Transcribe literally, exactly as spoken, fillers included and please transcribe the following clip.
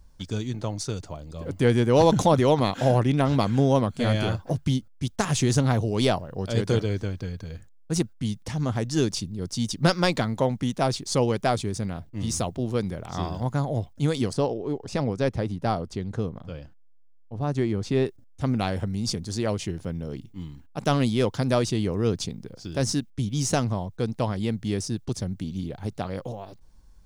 一个运动社团，对对对，我看到我嘛，哦，琳琅满目，我嘛惊到，哦，比比大学生还活跃哎，我觉得，欸、对对对对对，而且比他们还热情有激情，卖卖港工比大学所谓大学生啊，比少部分的啦啊、嗯，我看哦，因为有时候我像我在台体大有兼课嘛，对，我发觉有些他们来很明显就是要学分而已，嗯，啊，当然也有看到一些有热情的，是但是比例上哈、哦、跟东海 E M B A 是不成比例啦，还大概哇。